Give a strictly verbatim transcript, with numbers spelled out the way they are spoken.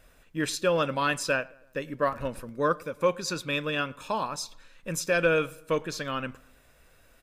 You're still in a mindset that you brought home from work that focuses mainly on cost instead of focusing on improvement.